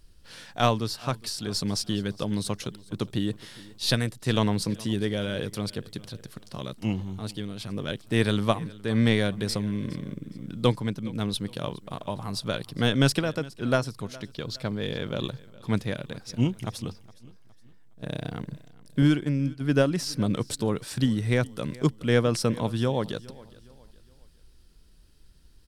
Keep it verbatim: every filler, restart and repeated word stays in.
Aldous Huxley som har skrivit om någon sorts utopi. Känner inte till honom som tidigare. Jag tror han skrev på typ trettio-fyrtiotalet. Mm. Han har skrivit några kända verk. Det är relevant. Det är mer det som... De kommer inte nämna så mycket av, av hans verk. Men, men jag ska läsa ett, läsa ett kort stycke och så kan vi väl kommentera det. Mm, absolut. Um, ur individualismen uppstår friheten, upplevelsen av jaget.